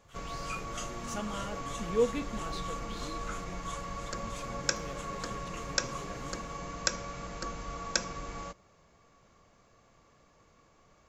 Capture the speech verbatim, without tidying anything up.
some are yogic masters.